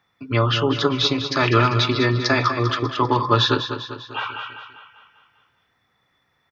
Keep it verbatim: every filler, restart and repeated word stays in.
描述郑信在流浪期间在何处做过何事。